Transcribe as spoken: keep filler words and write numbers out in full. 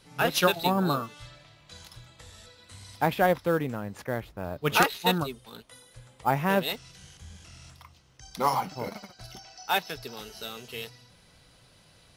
What's your armor? Actually, I have thirty-nine. Scratch that. What's your armor? I have... No, I have fifty-one, so I'm cheating.